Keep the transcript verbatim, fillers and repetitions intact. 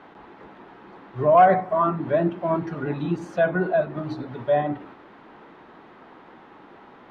Roy Khan went on to release several albums with the band.